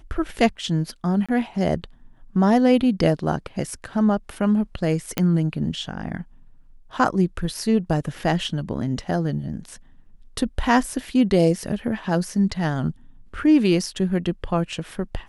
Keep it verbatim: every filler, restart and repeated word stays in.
perfections on her head, my Lady Dedlock has come up from her place in Lincolnshire, hotly pursued by the fashionable intelligence, to pass a few days at her house in town, previous to her departure for